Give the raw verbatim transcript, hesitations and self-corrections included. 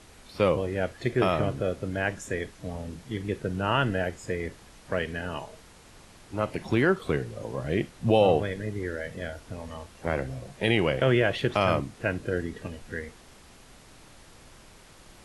So, well, yeah, particularly um, if you want the, the MagSafe one. You can get the non-MagSafe right now. Not the clear clear, though, right? Well, oh, wait, maybe you're right. Yeah, I don't know. I don't know. Anyway. Oh, yeah, ships um, ten thirty twenty-three.